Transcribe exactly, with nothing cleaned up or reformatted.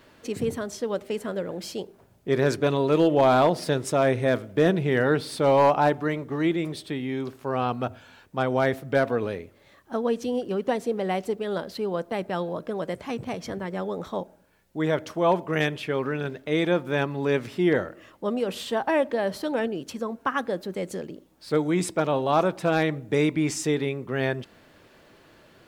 非常是我非常的荣幸。It has been a little while since I have been here, so I bring greetings to you from my wife Beverly. 呃，我已经有一段时间没来这边了，所以我代表我跟我的太太向大家问候。We have twelve grandchildren, and eight of them live here. 我们有十二个孙儿女，其中八个住在这里。So we spent a lot of time babysitting grandchildren.